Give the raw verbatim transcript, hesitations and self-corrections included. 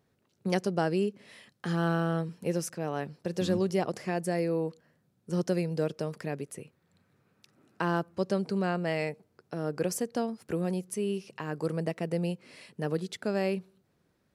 Mňa to baví a je to skvelé, pretože mm. ľudia odchádzajú s hotovým dortom v krabici. A potom tu máme uh, Grosseto v Prúhonicích a Gourmet Academy na Vodičkovej.